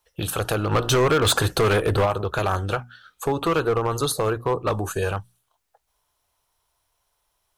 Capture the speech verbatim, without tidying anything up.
Il fratello maggiore, lo scrittore Edoardo Calandra, fu autore del romanzo storico "La bufera".